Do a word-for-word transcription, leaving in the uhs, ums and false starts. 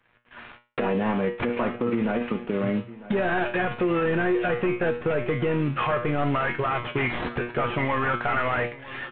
dynamic, just like Boogie Nights was doing. Yeah, absolutely, and I, I think that's like, again, harping on like last week's discussion where we were kind of like,